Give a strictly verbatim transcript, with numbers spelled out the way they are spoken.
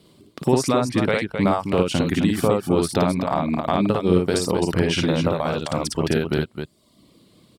Russland direkt nach Deutschland geliefert, wo es dann an andere westeuropäische Länder weiter transportiert wird.